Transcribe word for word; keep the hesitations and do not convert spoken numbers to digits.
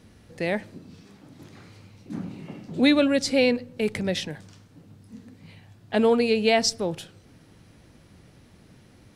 there. We will retain a commissioner, and only a yes vote